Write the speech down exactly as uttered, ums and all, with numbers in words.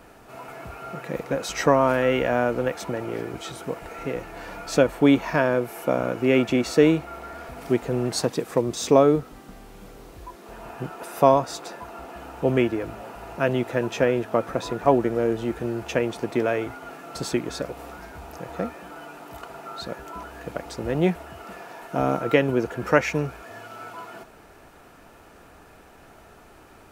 Okay, let's try uh, the next menu, which is what here. So if we have uh, the A G C, we can set it from slow, fast or medium, and you can change by pressing holding those, you can change the delay to suit yourself. Okay, so go back to the menu. Uh, again with the compression,